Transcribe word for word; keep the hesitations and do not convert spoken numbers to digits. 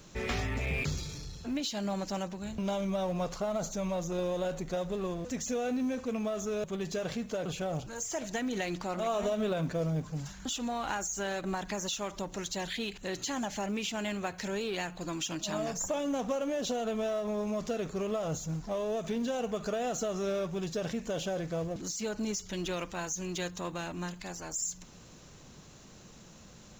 میشناسم بگوین. نام ما امید خان هستم از ولایت کابل و تکسیوانی میکنم از پلیچرخی تا شهر. صرف دمیلین کار میکنم. آه دمیلین کار میکنم. شما از مرکز شهر تا پلیچرخی چند نفر میشونین و کرایه هر کدومشون چند است؟ پنج نفر میشونیم. موتور کرولا هستم. و پنجاه روپیه کرایه است از پلیچرخی تا شهر کابل. زیاد نیست پنجاه روپیه از اونجا تا به مرکز است.